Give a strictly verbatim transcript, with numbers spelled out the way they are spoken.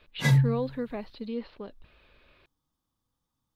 She curled her fastidious lip.